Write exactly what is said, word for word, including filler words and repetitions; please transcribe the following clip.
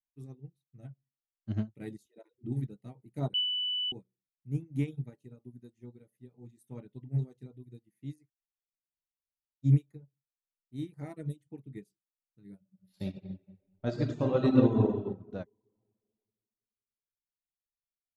os alunos, né, Uhum. pra eles tirarem dúvida, tal. E, cara, pô, ninguém vai tirar dúvida de geografia ou de história, todo mundo vai tirar dúvida de física, química e raramente português, tá ligado? Sim. Mas o que tu falou ali do da